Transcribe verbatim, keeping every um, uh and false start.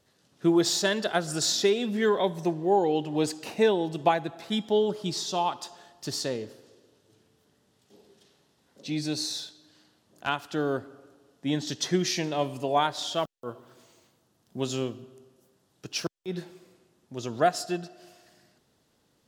who was sent as the Savior of the world, was killed by the people he sought to save. Jesus, after the institution of the Last Supper, was betrayed, was arrested,